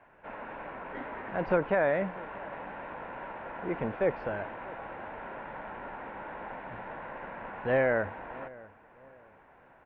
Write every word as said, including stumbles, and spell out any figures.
That's okay. You can fix that. There.